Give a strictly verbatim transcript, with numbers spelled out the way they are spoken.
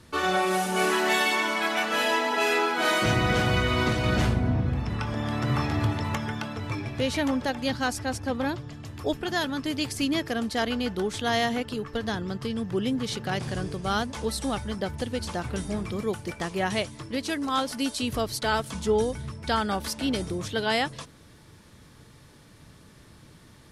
पेश है हुण तक ਦੀਆਂ ਖਾਸ-ਖਾਸ ਖਬਰਾਂ। ਉਪ ਪ੍ਰਧਾਨ ਮੰਤਰੀ ਦੇ ਇੱਕ ਸੀਨੀਅਰ ਕਰਮਚਾਰੀ ਨੇ ਦੋਸ਼ ਲਾਇਆ ਹੈ ਕਿ ਉਪ ਪ੍ਰਧਾਨ ਮੰਤਰੀ ਨੂੰ ਬੁਲਿੰਗ ਦੀ ਸ਼ਿਕਾਇਤ ਕਰਨ ਤੋਂ ਬਾਅਦ ਉਸ ਨੂੰ ਆਪਣੇ ਦਫ਼ਤਰ ਵਿੱਚ ਦਾਖਲ ਹੋਣ ਤੋਂ ਰੋਕ ਦਿੱਤਾ ਗਿਆ ਹੈ। Richard Mala's the chief of staff ਜੋ ਟਾਨੋਫਸਕੀ ਨੇ ਦੋਸ਼ ਲਗਾਇਆ